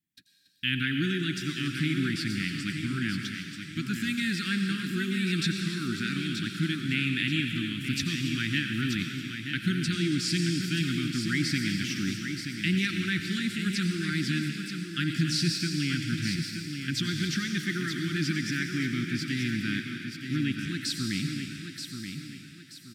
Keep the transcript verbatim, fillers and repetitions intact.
And I really liked the arcade racing games like Burnout. But the thing is, I'm not really into cars at all. I couldn't name any of them off the top of my head, really. I couldn't tell you a single thing about the racing industry. And yet, when I play Forza Horizon, I'm consistently entertained. And so I've been trying to figure out what is it exactly about this game that really clicks for me.